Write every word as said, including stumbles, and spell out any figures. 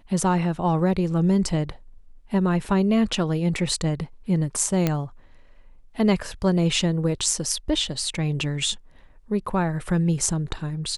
as I have already lamented, am I financially interested in its sale, an explanation which suspicious strangers require from me sometimes.